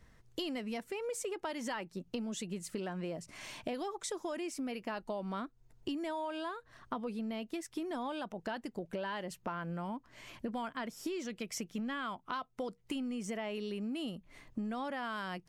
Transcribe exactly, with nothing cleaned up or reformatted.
Είναι διαφήμιση για Παριζάκι η μουσική της Φιλανδίας. Εγώ έχω ξεχωρίσει μερικά ακόμα. Είναι όλα από γυναίκες και είναι όλα από κάτι κουκλάρες πάνω. Λοιπόν, αρχίζω και ξεκινάω από την Ισραηλινή Νόρα